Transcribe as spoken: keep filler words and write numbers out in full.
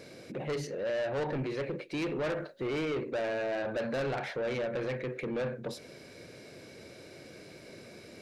بحيث آه، هو كان بيذاكر كتير وانا كنت ايه ب- بتدلع شويه، بذاكر كميات بسيطه